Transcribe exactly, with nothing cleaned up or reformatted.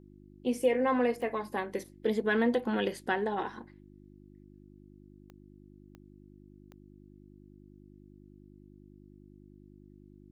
Y si era una molestia constante, principalmente como la espalda baja.